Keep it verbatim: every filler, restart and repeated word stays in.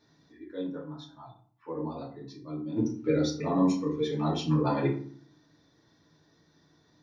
Científica internacional, formada principalment per astrònoms professionals nord-americans.